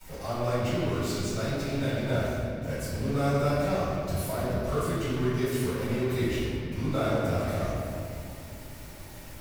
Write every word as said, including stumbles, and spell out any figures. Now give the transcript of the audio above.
For online jewelers since nineteen ninety-nine, that's Blue Nile dot com to find the perfect jewelry gift for any occasion. Blue Nile dot com.